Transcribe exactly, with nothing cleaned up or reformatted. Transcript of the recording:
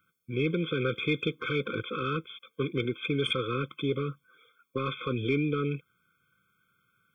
Neben seiner Tätigkeit als Arzt und medizinischer Ratgeber war von Lindern